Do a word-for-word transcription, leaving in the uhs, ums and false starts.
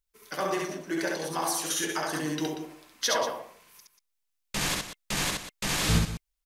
Rendez-vous le quatorze mars. Sur ce, à très bientôt. Ciao.